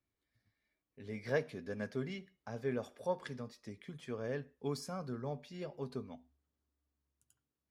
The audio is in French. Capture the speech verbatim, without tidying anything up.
Les Grecs d'Anatolie avaient leur propre identité culturelle au sein de l'Empire ottoman.